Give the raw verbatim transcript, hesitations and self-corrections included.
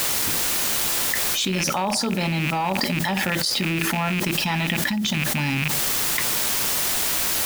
She has also been involved in efforts to reform the Canada Pension Plan.